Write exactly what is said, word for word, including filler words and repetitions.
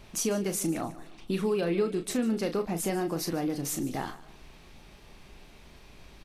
지연됐으며 이후 연료 누출 문제도 발생한 것으로 알려졌습니다.